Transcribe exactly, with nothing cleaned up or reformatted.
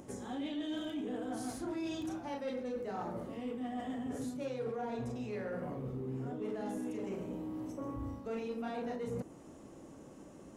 Hallelujah. Sweet heavenly dove, amen. Stay right here with us today. Going to invite at this